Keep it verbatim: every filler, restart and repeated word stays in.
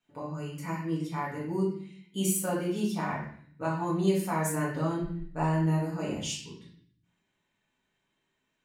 باهایی تحمیل کرده بود ایستادگی کرد و حامی فرزندان و نوه‌هایش بود.